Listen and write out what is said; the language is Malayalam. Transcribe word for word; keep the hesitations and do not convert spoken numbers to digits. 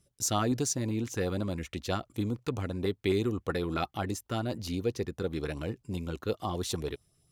സായുധസേനയിൽ സേവനമനുഷ്ഠിച്ച വിമുക്തഭടന്റെ പേരുൾപ്പെടെയുള്ള അടിസ്ഥാന ജീവചരിത്രവിവരങ്ങൾ നിങ്ങൾക്ക് ആവശ്യം വരും.